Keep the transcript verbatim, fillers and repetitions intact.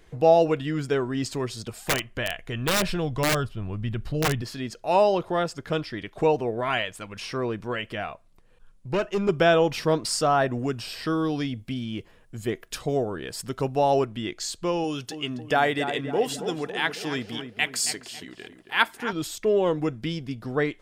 Ball would use their resources to fight back, and National Guardsmen would be deployed to cities all across the country to quell the riots that would surely break out. But in the battle, Trump's side would surely be victorious. The cabal would be exposed, indicted, and most of them would actually be executed. After the storm would be the Great